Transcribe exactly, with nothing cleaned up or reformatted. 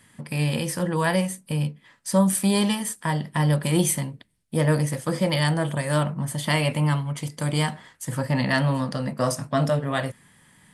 que esos lugares eh, son fieles al- a lo que dicen y a lo que se fue generando alrededor. Más allá de que tengan mucha historia, se fue generando un montón de cosas. ¿Cuántos lugares?